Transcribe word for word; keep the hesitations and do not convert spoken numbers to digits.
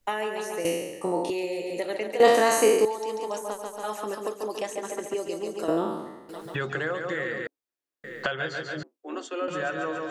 Ay, no sé, como que de repente la frase todo tiempo pasado fue mejor, como que hace más sentido que nunca, ¿no? Yo creo que tal vez uno suele olvidarlo